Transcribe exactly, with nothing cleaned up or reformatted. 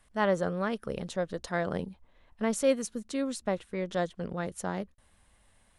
"That is unlikely," interrupted Tarling, "and I say this with due respect for your judgment, Whiteside.